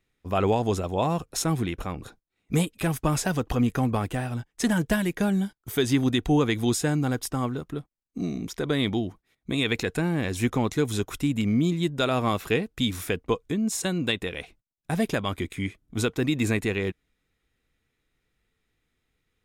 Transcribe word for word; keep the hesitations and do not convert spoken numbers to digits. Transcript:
valoir vos avoirs sans vous les prendre. Mais quand vous pensez à votre premier compte bancaire, tu sais, dans le temps à l'école, là, vous faisiez vos dépôts avec vos scènes dans la petite enveloppe. Là. Hum, c'était bien beau. Mais avec le temps, ce vieux compte-là vous a coûté des milliers de dollars en frais, puis vous ne faites pas une scène d'intérêt. Avec la Banque Q, vous obtenez des intérêts